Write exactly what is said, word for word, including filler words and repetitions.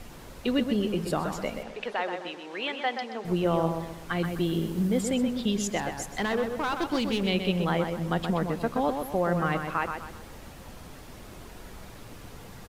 It would be exhausting because I would be reinventing the wheel, I'd be missing key steps, and I would probably be making life much more difficult for my pod.